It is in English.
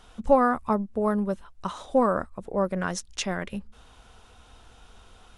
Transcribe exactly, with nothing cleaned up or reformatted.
The poor are born with a horror of organized charity.